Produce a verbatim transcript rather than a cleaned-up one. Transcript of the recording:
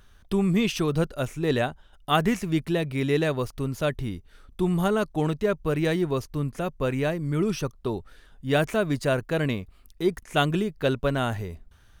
तुम्ही शोधत असलेल्या आधीच विकल्या गेलेल्या वस्तूंसाठी तुम्हाला कोणत्या पर्यायी वस्तूंचा पर्याय मिळू शकतो याचा विचार करणे एक चांगली कल्पना आहे.